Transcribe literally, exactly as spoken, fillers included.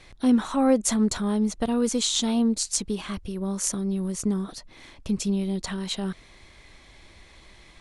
I'm horrid sometimes, but I was ashamed to be happy while Sonia was not, continued Natasha.